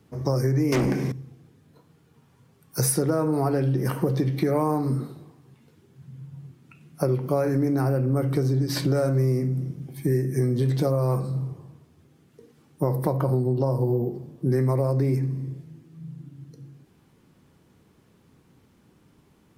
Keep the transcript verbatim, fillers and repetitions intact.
الطاهرين. السلام على الإخوة الكرام القائمين على المركز الإسلامي في إنجلترا، وفقهم الله لمراضيه.